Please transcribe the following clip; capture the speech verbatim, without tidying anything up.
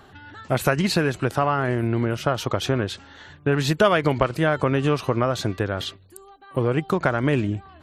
Hasta allí se desplazaba en numerosas ocasiones. Les visitaba y compartía con ellos jornadas enteras. Odorico Caramelli,